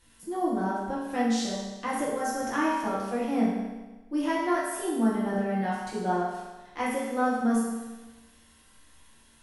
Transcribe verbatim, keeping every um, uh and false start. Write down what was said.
No love but friendship, as it was what I felt for him. We had not seen one another enough to love, as if love must